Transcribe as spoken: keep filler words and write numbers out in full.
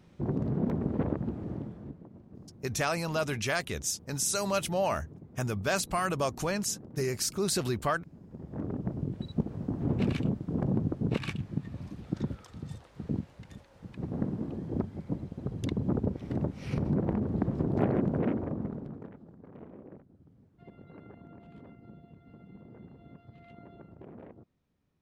Italian leather jackets, and so much more. And the best part about Quince, they exclusively partner.